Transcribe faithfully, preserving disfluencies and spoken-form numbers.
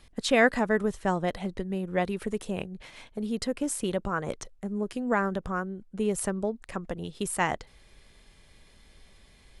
A chair covered with velvet had been made ready for the king, and he took his seat upon it, and looking round upon the assembled company, he said,